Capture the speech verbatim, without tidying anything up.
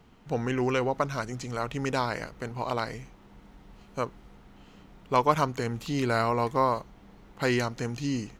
ผมไม่รู้เลยว่าปัญหาจริงๆแล้วที่ไม่ได้อะเป็นเพราะอะไรแบบเราก็ทำเต็มที่แล้วเราก็พยายามเต็มที่